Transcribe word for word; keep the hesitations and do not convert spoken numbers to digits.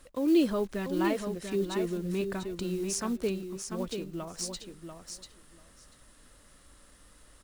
Only hope that Only life hope in the future will make up to you something of what you've lost.